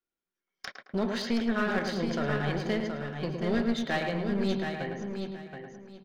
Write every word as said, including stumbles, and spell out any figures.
Noch sicherer als unsere Rente und nur mit steigenden Mietpreisen.